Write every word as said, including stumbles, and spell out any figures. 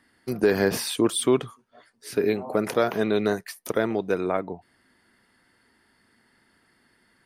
De sur-sur se encuentra en un extremo del lago.